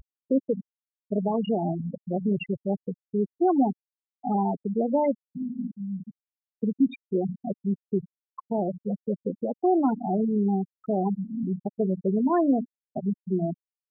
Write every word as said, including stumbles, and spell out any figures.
продолжая дальнейшую классическую тему, предлагает критически отнести к философии Платона, а именно к такому пониманию, обычно